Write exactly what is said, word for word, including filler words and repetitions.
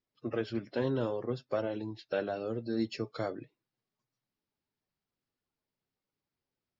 Resulta en ahorros para el instalador de dicho cable.